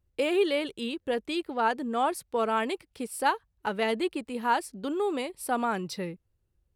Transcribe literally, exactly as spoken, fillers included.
एहि लेल ई प्रतीकवाद नॉर्स पौराणिक खिस्सा आ वैदिक इतिहास दुनूमे समान छै।